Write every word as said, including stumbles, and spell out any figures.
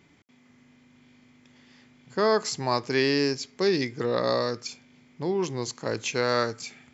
как смотреть поиграть нужно скачать